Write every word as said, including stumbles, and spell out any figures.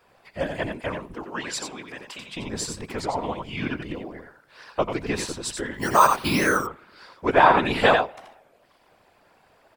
And, and, and the reason we've been teaching this is because I want you to be aware of the gifts of the Spirit. You're not here without any help.